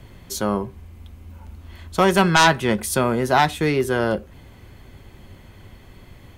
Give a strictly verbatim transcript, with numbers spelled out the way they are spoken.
So, so it's a magic. So it's actually is a